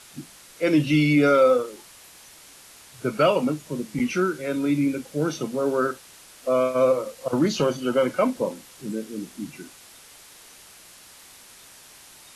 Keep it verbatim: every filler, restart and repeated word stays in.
energy uh, development for the future and leading the course of where we're, uh, our resources are going to come from in the, in the future.